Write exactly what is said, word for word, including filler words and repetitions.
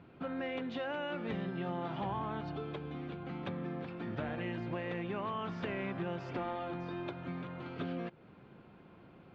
The manger in your heart, that is where your Savior starts.